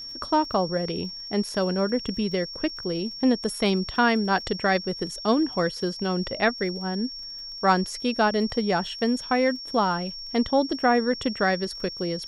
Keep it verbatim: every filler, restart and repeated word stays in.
the clock already, and so in order to be there quickly, and at the same time not to drive with his own horses known to everyone, Vronsky got into Yashvin's hired fly and told the driver to drive as quickly as